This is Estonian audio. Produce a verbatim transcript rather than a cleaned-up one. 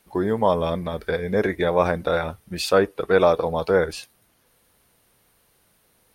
kui Jumalannade energiavahendaja, mis aitab elada oma tões.